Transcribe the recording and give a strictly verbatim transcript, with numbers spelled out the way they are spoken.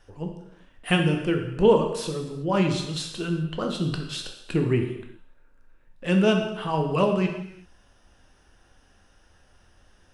world, and that their books are the wisest and pleasantest to read. And then how well they